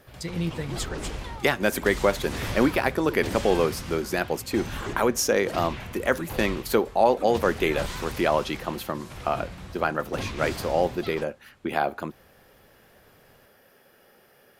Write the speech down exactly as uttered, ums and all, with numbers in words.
to anything in Scripture? Yeah, that's a great question, and we can, I can look at a couple of those those examples too. I would say um, that everything, so all, all of our data for theology comes from uh, divine revelation, right? So all of the data we have comes